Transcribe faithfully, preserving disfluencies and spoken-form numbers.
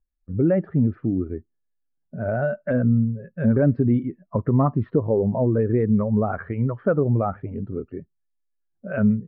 beleid gingen voeren. Uh, en een rente die automatisch toch al om allerlei redenen omlaag ging, nog verder omlaag ging drukken. En